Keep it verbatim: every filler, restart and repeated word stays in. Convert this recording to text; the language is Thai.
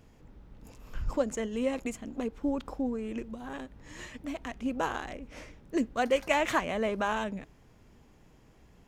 ควรจะเรียกดิฉันไปพูดคุยหรือว่าได้อธิบายหรือว่าได้แก้ไขอะไรบ้างอะ